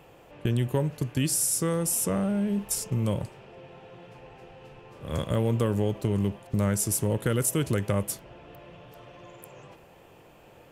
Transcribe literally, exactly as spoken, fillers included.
Can you come to this uh, side? No. Uh, I want our vote to look nice as well. Okay, let's do it like that.